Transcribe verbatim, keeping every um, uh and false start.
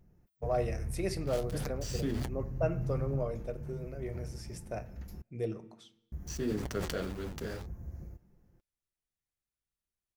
O vaya, sigue siendo algo extremo, pero Sí, no tanto, ¿no? Como aventarte de un avión, eso sí está de locos. sí, totalmente.